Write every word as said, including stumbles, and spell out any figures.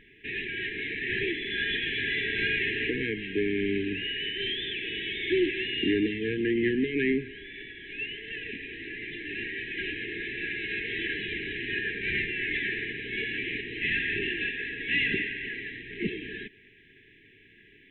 Fred, uh, you're not earning your money.